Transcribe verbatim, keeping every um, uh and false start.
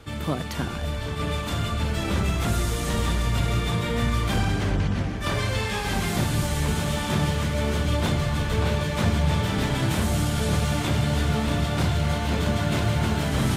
Portal.